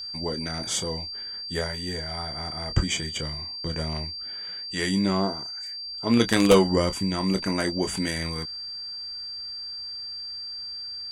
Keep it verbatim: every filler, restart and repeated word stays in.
and whatnot. So yeah, yeah, I, I, I appreciate y'all. But um, yeah, you know, I, I'm looking a little rough. You know, I'm looking like Wolfman with